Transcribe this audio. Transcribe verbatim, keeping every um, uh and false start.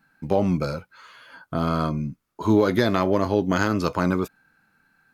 bomber, um, who, again, I want to hold my hands up. I never